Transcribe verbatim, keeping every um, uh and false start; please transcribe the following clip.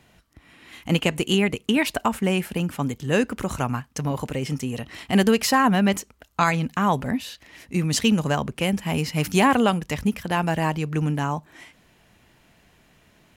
En ik heb de eer de eerste aflevering van dit leuke programma te mogen presenteren. En dat doe ik samen met Arjen Aalbers. U misschien nog wel bekend. Hij is, heeft jarenlang de techniek gedaan bij Radio Bloemendaal.